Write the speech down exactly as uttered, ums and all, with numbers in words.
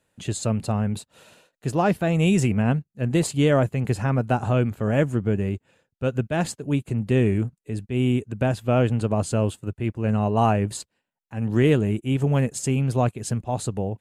sometimes, because life ain't easy, man. And this year, I think, has hammered that home for everybody. But the best that we can do is be the best versions of ourselves for the people in our lives. And really, even when it seems like it's impossible,